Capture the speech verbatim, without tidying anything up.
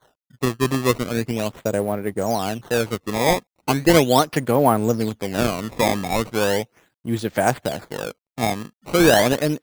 there really wasn't anything else that I wanted to go on. So I was like, you know what? I'm going to want to go on Living with the Worm, so I might as well use a fast pass for it. Um, so yeah, and, and